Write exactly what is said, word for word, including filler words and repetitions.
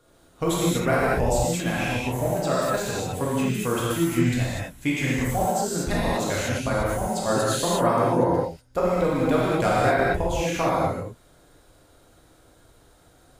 Hosting the Rapid Pulse International Performance Art Festival from June first through June tenth, featuring performances and panel discussions by performance artists from around the world. w w w dot rapid pulse chicago